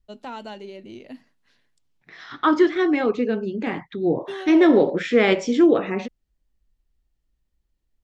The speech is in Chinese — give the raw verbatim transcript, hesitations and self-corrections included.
大大咧咧。哦，就他没有这个敏感度。哎，那我不是哎，其实我还是